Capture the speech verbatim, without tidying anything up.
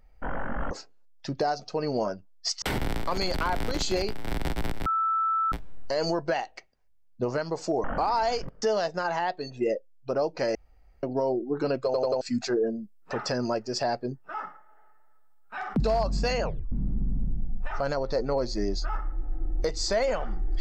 twenty twenty-one. I mean, I appreciate. And we're back. November fourth. Alright, still has not happened yet, but okay. We're gonna go in the future and pretend like this happened. Dog, Sam! Find out what that noise is. It's Sam!